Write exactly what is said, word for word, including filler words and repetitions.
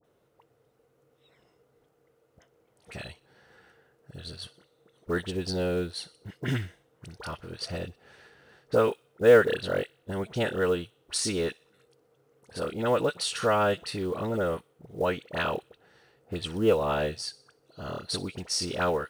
Okay. There's this bridge of his nose, on top of his head. So there it is, right? And we can't really see it. So you know what? Let's try to, I'm going to white out his real eyes uh, so we can see our